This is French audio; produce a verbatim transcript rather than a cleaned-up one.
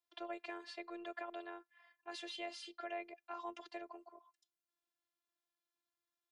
Portoricain Segundo Cardona, associé à six collègues, a remporté le concours.